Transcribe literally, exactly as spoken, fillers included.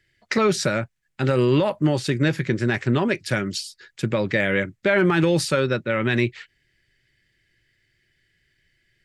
closer and a lot more significant in economic terms to Bulgaria. Bear in mind also that there are many